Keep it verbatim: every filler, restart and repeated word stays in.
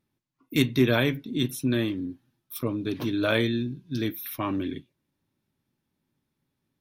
It derived its name from the Delisle family.